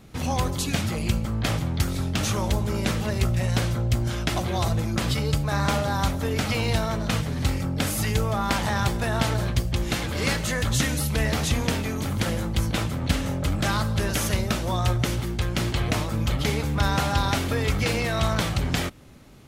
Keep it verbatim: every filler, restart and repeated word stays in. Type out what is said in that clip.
For today, throw me a playpen. I want to kick my life again and see what happened. Introduce me to new friends, not the same one. Want to kick my life again.